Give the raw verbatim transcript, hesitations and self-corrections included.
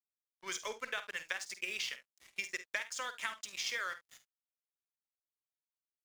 who has opened up an investigation. He's the Bexar County Sheriff